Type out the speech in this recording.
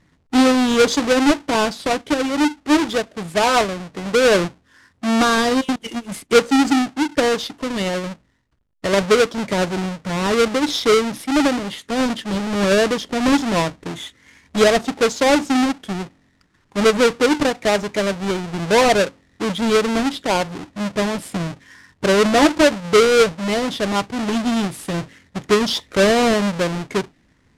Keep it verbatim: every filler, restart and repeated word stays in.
E eu cheguei a notar, só que aí eu não pude acusá-la, entendeu? Mas eu fiz um, um teste com ela. Ela veio aqui em casa limpar e eu deixei em cima da minha estante umas moedas com umas notas. E ela ficou sozinha aqui. Quando eu voltei para casa que ela havia ido embora, o dinheiro não estava. Então, assim, para eu não poder, né, chamar a polícia e ter um escândalo, que eu